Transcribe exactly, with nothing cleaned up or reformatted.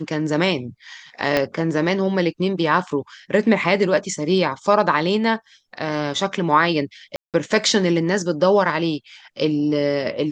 كان زمان آه، كان زمان هما الاتنين بيعافروا. رتم الحياة دلوقتي سريع، فرض علينا آه، شكل معين، البرفكشن اللي الناس بتدور عليه، ال-